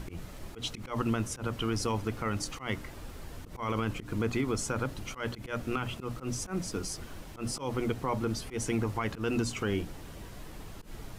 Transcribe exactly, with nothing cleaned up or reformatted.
which the government set up to resolve the current strike. The parliamentary committee was set up to try to get national consensus on solving the problems facing the vital industry.